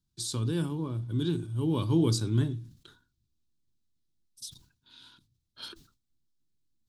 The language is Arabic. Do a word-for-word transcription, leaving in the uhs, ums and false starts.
السعودية هو أمير، هو هو سلمان.